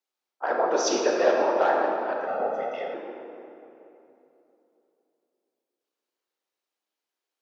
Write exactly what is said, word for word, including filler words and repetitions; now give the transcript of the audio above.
I want to see the demo diamond at the movie theater.